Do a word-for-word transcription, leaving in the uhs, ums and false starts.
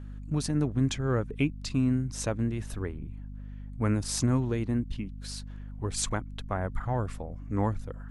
was in the winter of eighteen seventy-three, when the snow-laden peaks were swept by a powerful norther.